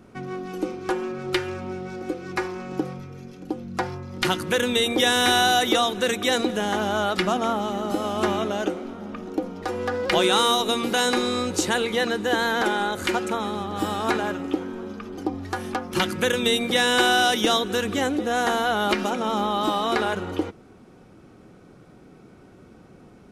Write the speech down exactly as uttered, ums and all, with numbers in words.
Taqdir menga yog'dirganda balolar, oyog'imdan chalganida xatolar. Taqdir menga yog'dirganda balolar,